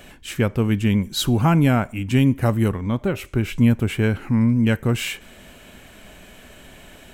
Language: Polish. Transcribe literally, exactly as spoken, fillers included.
Światowy Dzień Słuchania i Dzień Kawioru. No też pysznie to się hmm, jakoś